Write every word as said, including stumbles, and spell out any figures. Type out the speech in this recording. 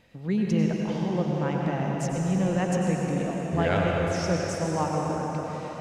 redid all of my beds, and you know that's a big deal. Like, yeah. it's, it's a lot of work.